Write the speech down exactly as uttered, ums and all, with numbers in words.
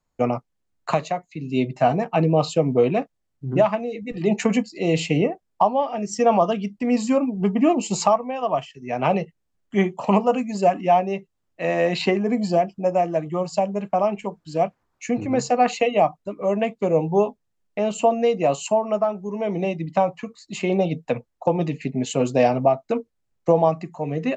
ona. Kaçak Fil diye bir tane animasyon böyle. Hı hı. Ya hani bildiğin çocuk e, şeyi ama hani sinemada gittim izliyorum. Biliyor musun, sarmaya da başladı yani. Hani e, konuları güzel yani, e, şeyleri güzel, ne derler, görselleri falan çok güzel. Hı Çünkü hı. mesela şey yaptım, örnek veriyorum, bu en son neydi ya, Sonradan Gurme mi neydi, bir tane Türk şeyine gittim, komedi filmi sözde yani, baktım romantik komedi.